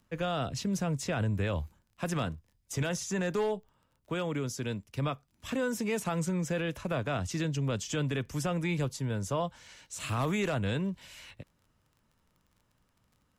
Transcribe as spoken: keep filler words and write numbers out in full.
가 심상치 않은데요. 하지만 지난 시즌에도 고양 오리온스는 개막 팔 연승의 상승세를 타다가 시즌 중반 주전들의 부상 등이 겹치면서 사 위라는